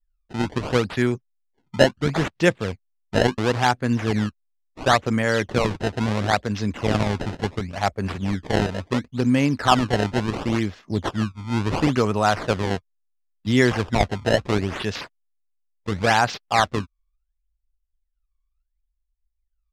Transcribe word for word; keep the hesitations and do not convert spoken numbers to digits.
we prefer to, that they're just different. That what happens in South America is different than what happens in Canada, which is different than what happens in U K. And I think the main comment that I did receive, which we, we received over the last several years, if not a decade, is just the vast opportunity